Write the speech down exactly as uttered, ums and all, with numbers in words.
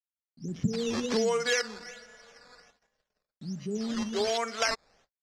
Golden. Don't like.